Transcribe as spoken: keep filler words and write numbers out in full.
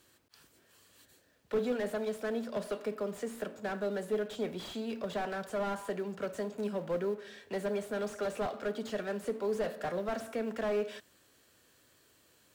Podíl nezaměstnaných osob ke konci srpna byl meziročně vyšší o žádná celá sedm procentního bodu. Nezaměstnanost klesla oproti červenci pouze v Karlovarském kraji.